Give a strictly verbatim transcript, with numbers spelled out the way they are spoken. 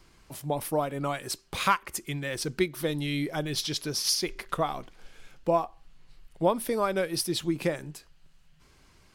for my Friday night. It's packed in there. It's a big venue and it's just a sick crowd. But one thing I noticed this weekend